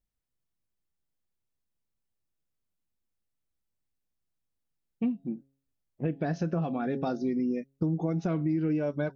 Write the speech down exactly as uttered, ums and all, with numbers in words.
हम्म। भाई पैसे तो हमारे पास भी नहीं है, तुम कौन सा अमीर हो या मैं